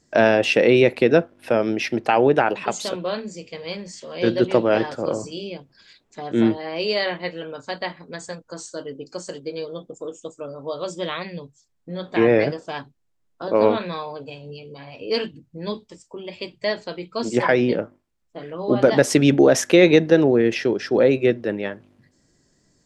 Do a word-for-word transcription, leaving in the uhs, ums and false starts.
آه شقية كده، فمش متعودة على الحبسة. وشمبانزي كمان الصغير ده ضد بيبقى طبيعتها، اه. فظيع. ف- امم. فهي راحت لما فتح مثلا كسر بيكسر الدنيا وينط فوق السفرة، هو غصب عنه ينط على ياه. حاجة. ف اه اه. طبعا ما هو يعني ما قرد ينط في كل حتة دي فبيكسر الدنيا. حقيقة. فاللي هو وب... لا. بس بيبقوا أذكياء جدا وشقاي جدا يعني.